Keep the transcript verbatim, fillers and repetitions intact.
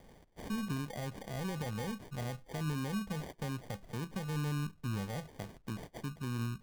Sie gilt als eine der weltweit prominentesten Vertreterinnen ihrer Fachdisziplin.